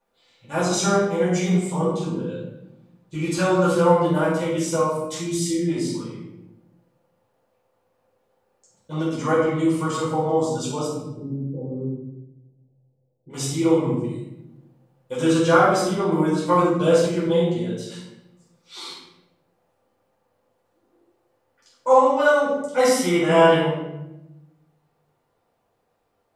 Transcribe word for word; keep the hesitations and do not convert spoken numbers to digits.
It has a certain energy and fun to it. You could tell the film did not take itself too seriously. And that the director knew first and foremost this wasn't a mosquito movie. If there's a giant mosquito movie, this is probably the best you could make it. Oh, well, I see that, and